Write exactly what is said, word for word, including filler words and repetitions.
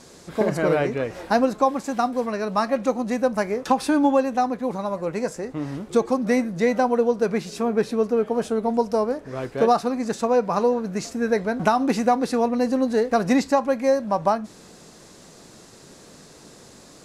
comments করে আমি বলি কমার্সের দাম করব না কারণ মার্কেট যখন যেই দাম থাকে সবসময় মোবাইলের দাম একটু ওঠানামা করে ঠিক আছে যখন যেই দাম ওটা বলতে হবে বেশি সময় বেশি বলতে হবে কমের সময় কম বলতে হবে তবে আসলে কি যে সবাই ভালো দৃষ্টিতে দেখবেন দাম বেশি দাম বেশি বলবেন এই জন্য যে কারণ জিনিসটা আপনাকে